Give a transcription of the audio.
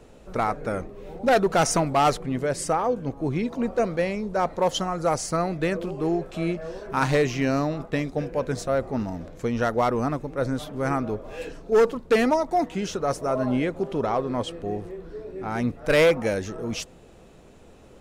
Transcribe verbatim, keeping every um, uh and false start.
Trata da educação básica universal no currículo e também da profissionalização dentro do que a região tem como potencial econômico. Foi em Jaguaruana com a presença do governador. O outro tema é a conquista da cidadania cultural do nosso povo. A entrega, o